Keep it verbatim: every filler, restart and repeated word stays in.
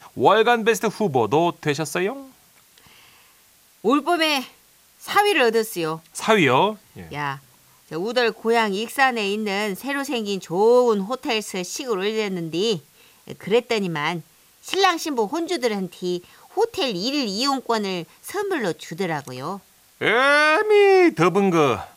월간 베스트 후보도 되셨어요? 올 봄에 사위를 얻었어요. 사위요? 예. 야, 저 우덜 고향 익산에 있는 새로 생긴 좋은 호텔에서 식을 올렸는데 그랬더니만 신랑 신부 혼주들한테 호텔 일일 이용권을 선물로 주더라고요. 에미 더분 거